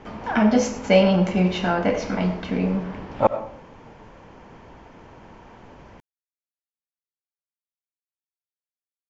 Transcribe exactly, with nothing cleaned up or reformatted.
I'm just saying in future, that's my dream. Oh.